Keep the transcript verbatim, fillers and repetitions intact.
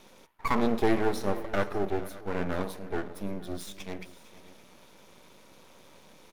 Commentators have echoed it when announcing their teams as champions.